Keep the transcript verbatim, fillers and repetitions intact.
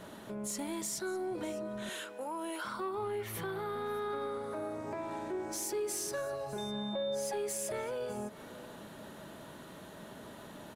這生命會開花，是生是死。